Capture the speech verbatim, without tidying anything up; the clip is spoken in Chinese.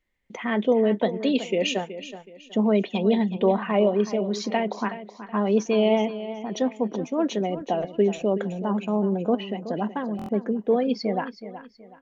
他作为本地学生就会便宜很多，还有一些无息贷款，还有一些政府补助之类的，所以说可能到时候能够选择的范围会更多一些吧。